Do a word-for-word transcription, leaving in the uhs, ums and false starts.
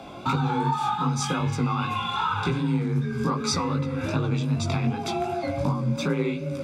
I move on Estelle tonight, giving you rock solid television entertainment on three